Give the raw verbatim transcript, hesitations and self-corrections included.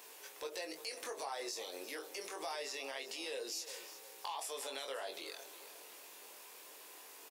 But then improvising, you're improvising ideas off of another idea.